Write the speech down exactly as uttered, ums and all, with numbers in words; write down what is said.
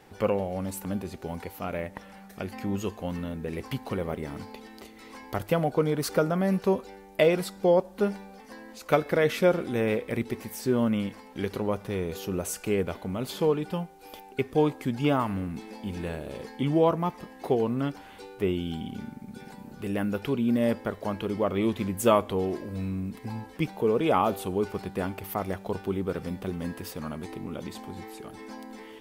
però onestamente si può anche fare al chiuso con delle piccole varianti. Partiamo con il riscaldamento. Air Squat, Skull Crusher, le ripetizioni le trovate sulla scheda come al solito, e poi chiudiamo il, il warm up con dei, delle andaturine. Per quanto riguarda, io ho utilizzato un, un piccolo rialzo, voi potete anche farle a corpo libero eventualmente se non avete nulla a disposizione.